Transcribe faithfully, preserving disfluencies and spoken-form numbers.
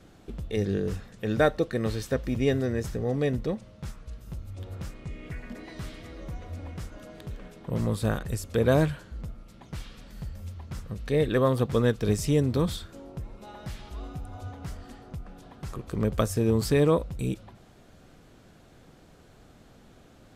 el, el dato que nos está pidiendo en este momento. Vamos a esperar. Ok, le vamos a poner trescientos. Creo que me pasé de un cero y